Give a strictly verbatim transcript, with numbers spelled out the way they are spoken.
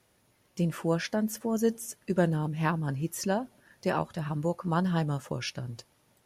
Den Vorstandsvorsitz übernahm Hermann Hitzler, der auch der Hamburg-Mannheimer vorstand.